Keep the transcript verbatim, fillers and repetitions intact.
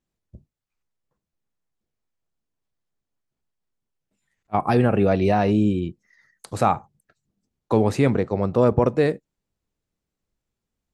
Ah, hay una rivalidad ahí, o sea, como siempre, como en todo deporte,